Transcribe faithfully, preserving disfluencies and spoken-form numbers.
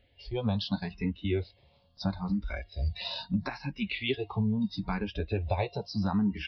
für Menschenrechte in Kiew zweitausenddreizehn. Und das hat die queere Community beider Städte weiter zusammengeschweißt.